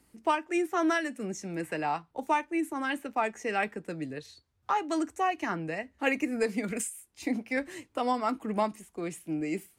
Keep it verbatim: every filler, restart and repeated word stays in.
Farklı insanlarla tanışın mesela. O farklı insanlar size farklı şeyler katabilir. Ay balıktayken de hareket edemiyoruz. Çünkü tamamen kurban psikolojisinindeyiz.